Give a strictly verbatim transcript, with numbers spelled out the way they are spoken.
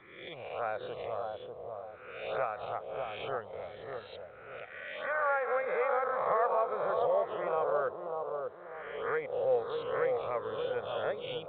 Right-wing eight hundred Carb officers, toll-free number. Great folks, great coverage since nineteen